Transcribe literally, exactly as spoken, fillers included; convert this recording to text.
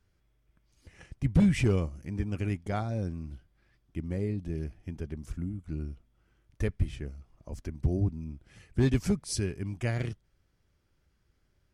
Die Bücher in den Regalen, Gemälde hinter dem Flügel, Teppiche auf dem Boden, wilde Füchse im Garten.